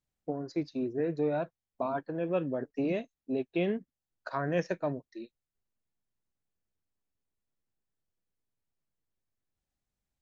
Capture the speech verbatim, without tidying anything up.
कौन सी चीज है जो यार बांटने पर बढ़ती है लेकिन खाने से कम होती है?